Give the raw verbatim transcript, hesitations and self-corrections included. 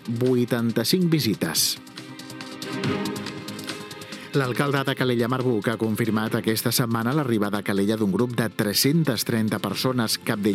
vuitanta-cinc visites. L'alcalde de Calella, Marc Buch, ha confirmat aquesta setmana l'arribada a Calella d'un grup de tres-centes trenta persones, cap d'elles